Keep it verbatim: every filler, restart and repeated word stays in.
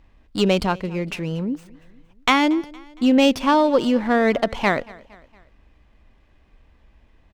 You may talk of your dreams, and you may tell what you heard a parrot